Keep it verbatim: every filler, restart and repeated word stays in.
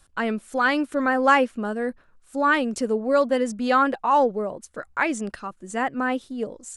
I am flying for my life, Mother, flying to the world that is beyond all worlds, for Eisenkopf is at my heels.